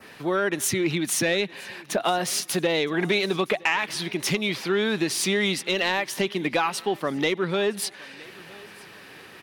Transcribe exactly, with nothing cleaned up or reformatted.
word and see what he would say to us today. We're going to be in the book of Acts as we continue through this series in Acts, taking the gospel from neighborhoods